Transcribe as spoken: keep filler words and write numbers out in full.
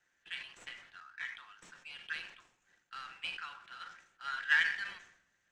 drawing set uh, at all. So we are trying to uh, make out a, a random